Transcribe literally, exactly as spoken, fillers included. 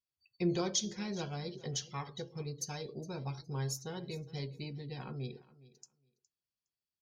Im Deutschen Kaiserreich entsprach der Polizei-Oberwachtmeister dem Feldwebel der Armee.